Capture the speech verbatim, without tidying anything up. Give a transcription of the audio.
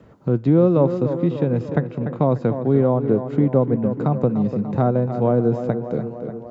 A duel of suspicion and spectrum costs have weighed on the three dominant companies in Thailand's wireless sector.